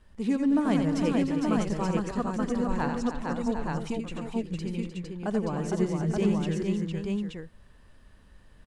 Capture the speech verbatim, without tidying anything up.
The human mind has taken a taste of our comfort in the past, and hope in the future will continue. Otherwise, it is in danger.